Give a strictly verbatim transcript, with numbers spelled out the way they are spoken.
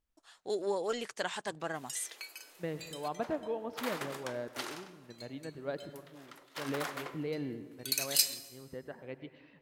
و- وقول لي اقتراحاتك بره مصر. ماشي. هو عامة جوه مصر يعني هو بيقولوا ان مارينا دلوقتي برضو خصوصا اللي هي الحاجات اللي هي المارينا واحد واثنين وتلاتة الحاجات دي